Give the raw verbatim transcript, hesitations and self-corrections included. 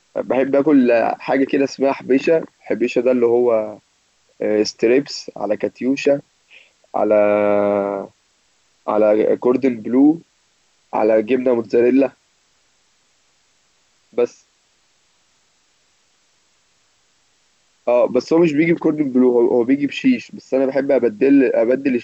بحب اكل حاجه كده اسمها حبيشه. حبيشه ده اللي هو آه، ستريبس على كاتيوشا، على على كوردن بلو، على جبنه موتزاريلا. بس اه بس هو مش بيجي بكوردن بلو، هو هو بيجي بشيش، بس انا بحب ابدل ابدل